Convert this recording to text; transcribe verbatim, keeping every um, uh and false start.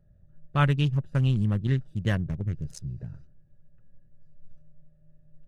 빠르게 협상에 임하기를 기대한다고 밝혔습니다.